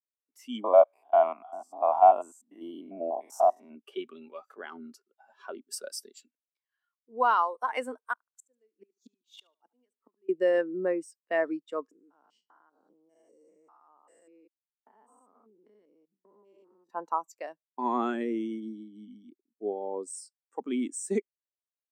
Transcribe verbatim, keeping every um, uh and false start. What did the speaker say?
T-Work um, has the more exciting cabling work around Halley Research Station. Wow, that is an absolutely huge job. I think it's probably the most varied job. Fantastica. I was probably six